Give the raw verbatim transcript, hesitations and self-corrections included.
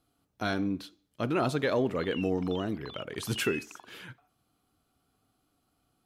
And I don't know, as I get older, I get more and more angry about it. It's the truth.